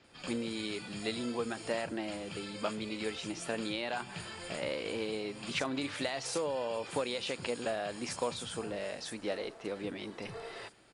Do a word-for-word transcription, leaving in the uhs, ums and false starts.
quindi le lingue materne dei bambini di origine straniera, e diciamo di riflesso fuoriesce anche il discorso sulle, sui dialetti ovviamente.